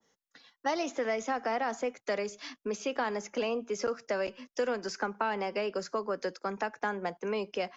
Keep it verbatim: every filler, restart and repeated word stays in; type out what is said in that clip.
Välistada ei saa ka erasektoris mis iganes kliendi suhte või turunduskampaania käigus kogutud kontaktandmete müüki.